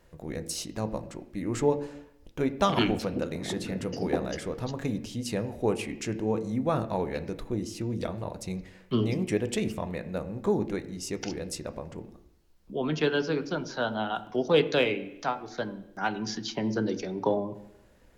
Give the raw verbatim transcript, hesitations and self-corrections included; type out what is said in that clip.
雇员起到帮助。比如说，对大部分的临时签证雇员来说，他们可以提前获取至多一万澳元的退休养老金。您觉得这方面能够对一些雇员起到帮助吗？我们觉得这个政策呢，不会对大部分拿临时签证的员工